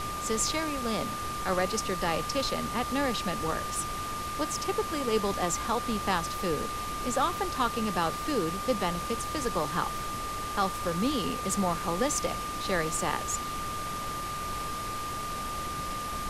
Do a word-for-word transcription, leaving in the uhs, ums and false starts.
says Sherry Lynn, a registered dietitian at Nourishment Works. What's typically labeled as healthy fast food is often talking about food that benefits physical health. Health for me is more holistic, Sherry says.